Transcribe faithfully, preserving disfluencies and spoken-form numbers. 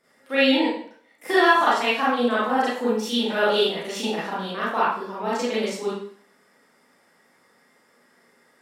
print คือเราขอใช้คำนี้เนาะเพราะเราจะคุ้นชินเราเองอาจจะชินกับคำนี้มากกว่าคือคำว่า Japanese wood